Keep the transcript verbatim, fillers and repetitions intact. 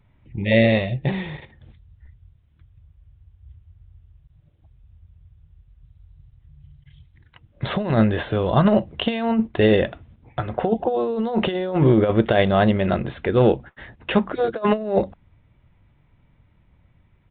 ねえ。そうなんですよ。あの、軽音って、あの、高校の軽音部が舞台のアニメなんですけど、曲がも